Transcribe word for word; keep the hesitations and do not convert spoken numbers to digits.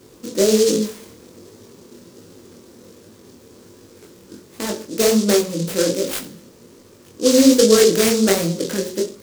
they have gangbanging tradition. We use the word gangbang because the